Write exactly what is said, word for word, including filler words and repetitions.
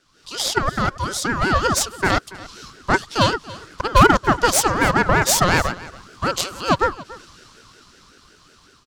Isso é fato, isso é esse fato. Porque primeira proteção é a séria. Indivíduo